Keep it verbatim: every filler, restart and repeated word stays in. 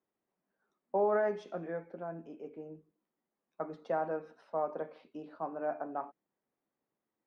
Óráid an Uachtaráin í Uiginn agus dealamh Phádraic í Chonradh a Nocraí.